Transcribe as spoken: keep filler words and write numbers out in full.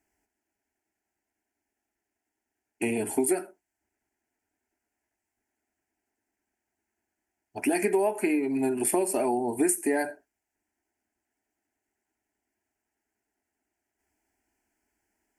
إيه الخوذة؟ هتلاقي كده واقي من الرصاص او فيست يعني.